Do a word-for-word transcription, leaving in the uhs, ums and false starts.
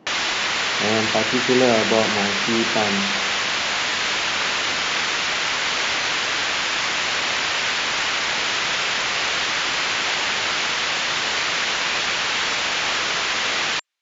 I am particular about my Hee Pan.